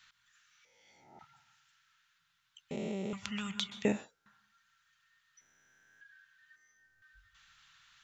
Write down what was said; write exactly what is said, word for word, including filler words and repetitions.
люблю тебя